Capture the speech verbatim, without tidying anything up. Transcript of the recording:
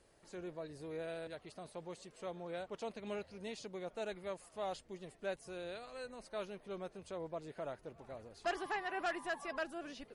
Rywalizuje, jakieś tam słabości przełamuje. Początek może trudniejszy, bo wiaterek wiał w twarz, później w plecy, ale no z każdym kilometrem trzeba było bardziej charakter pokazać. Bardzo fajna rywalizacja, bardzo dobrze się